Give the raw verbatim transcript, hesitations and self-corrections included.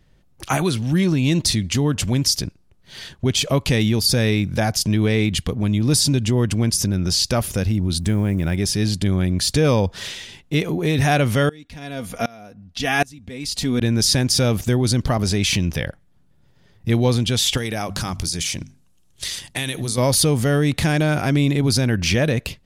I was really into George Winston, which, okay, you'll say that's new age, but when you listen to George Winston and the stuff that he was doing, and I guess is doing still, it it had a very kind of uh, jazzy bass to it in the sense of there was improvisation there. It wasn't just straight out composition. And it was also very kind of, I mean, it was energetic,